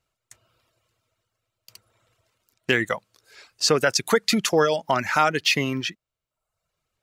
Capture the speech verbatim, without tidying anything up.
There you go. So that's a quick tutorial on how to change